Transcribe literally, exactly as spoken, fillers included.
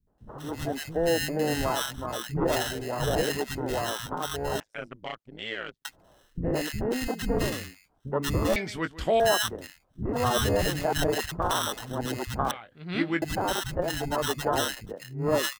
Looking full bloom last night. Yeah, we are over to our Cowboys and the Buccaneers. And in the game, the Marines were talking. Eli Manning had made a promise when he retired. Mm-hmm. He would not attend another Giants game. Right.